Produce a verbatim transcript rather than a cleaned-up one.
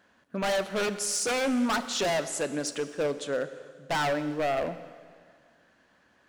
whom I have heard so much of, said Mister Pilcher, bowing low.